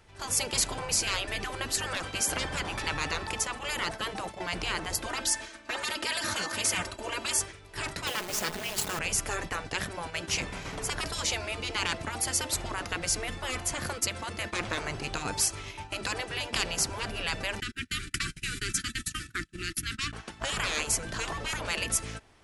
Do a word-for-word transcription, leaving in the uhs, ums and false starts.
ჰელსინკის კომისია იმედოვნებს, რომ აქტი სწრაფად იქნება დამტკიცებული, რადგან დოკუმენტი ადასტურებს ამერიკელი ხალხის ერთგულებას ქართველებისადმი ისტორიის გარდამტეხ მომენტში. საქართველოში მიმდინარე პროცესებს ყურადღების მიღება ერთ სახელმწიფო დეპარტამენტი ტოვებს. ენტონი ბლინკენის მოადგილე პირდაპირ და მკაფიოდ აცხადებს, რომ ქართული ოცნება არაა ის მთავრობა, რომელიც